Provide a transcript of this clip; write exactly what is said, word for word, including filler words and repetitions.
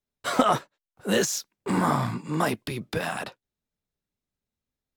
Huh, this uh, might be bad.